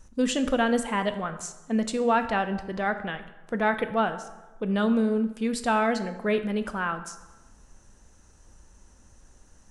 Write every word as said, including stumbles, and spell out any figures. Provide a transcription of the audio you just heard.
Lucien put on his hat at once, and the two walked out into the dark night, for dark it was, with no moon, few stars, and a great many clouds.